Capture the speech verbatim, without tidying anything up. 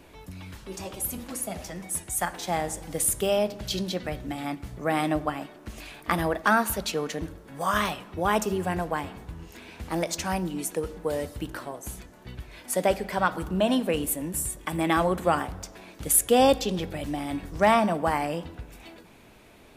We take a simple sentence such as, the scared gingerbread man ran away. And I would ask the children, why? Why did he run away? And let's try and use the word because. So they could come up with many reasons, and then I would write, the scared gingerbread man ran away